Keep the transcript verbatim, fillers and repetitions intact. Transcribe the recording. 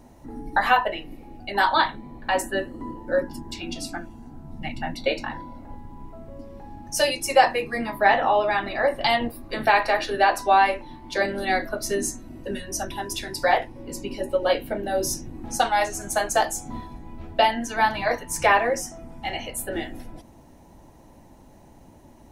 are happening in that line as the Earth changes from nighttime to daytime. So you'd see that big ring of red all around the Earth, and in fact, actually that's why during lunar eclipses the moon sometimes turns red, is because the light from those sunrises and sunsets bends around the Earth, it scatters, and it hits the moon.